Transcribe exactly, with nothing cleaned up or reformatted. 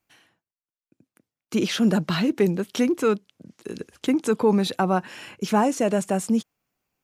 die ich schon dabei bin. Das klingt so, das klingt so komisch, aber ich weiß ja, dass das nicht